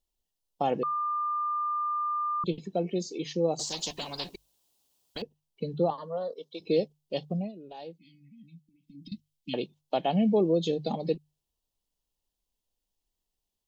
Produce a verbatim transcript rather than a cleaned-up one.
পারবে। Difficulties issue আছে যেটা আমাদের, কিন্তু আমরা এটিকে এখনই লাইভ পারি। বাট আমি বলবো যেহেতু আমাদের